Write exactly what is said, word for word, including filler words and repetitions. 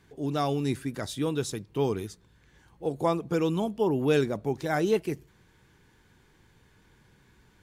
una unificación de sectores, o cuando, pero no por huelga, porque ahí es que